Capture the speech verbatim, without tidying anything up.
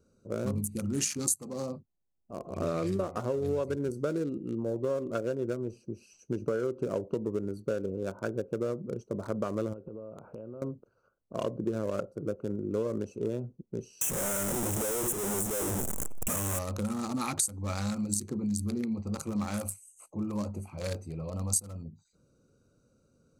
ما فاهم. بتجريش يا اسطى بقى؟ آه لا، هو بالنسبة لي الموضوع الأغاني ده مش مش مش بايوتي أو طب بالنسبة لي، هي حاجة كده قشطة بحب أعملها كده أحيانا أقضي بيها وقت، لكن اللي هو مش إيه مش آه مش بايوتي بالنسبة لي. اه لكن انا انا عكسك بقى، انا المزيكا بالنسبه لي متداخله معايا في كل وقت في حياتي. لو انا مثلا